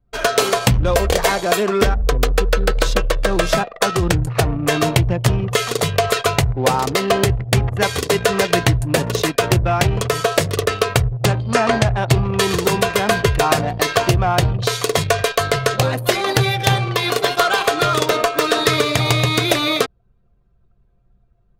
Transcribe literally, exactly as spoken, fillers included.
لو قلت حاجة غير لا جبت لك شقة وشقة دون حمام بتكييف واعمل لك بيتزا ببيتنا بيتنا تشد بعيد بتمنى اقوم من النوم جنبك على قد ما اعيش وقتين يغني في فرحنا والكل